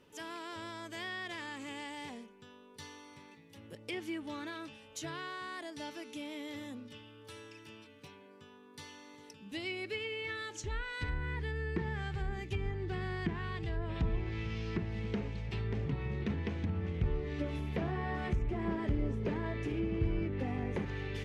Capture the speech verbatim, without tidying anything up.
It's all that I had. But if you wanna try to love again, baby, I'll try.